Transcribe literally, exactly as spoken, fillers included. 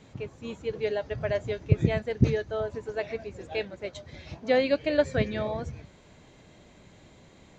que sí sirvió la preparación, que sí han servido todos esos sacrificios que hemos hecho. Yo digo que los sueños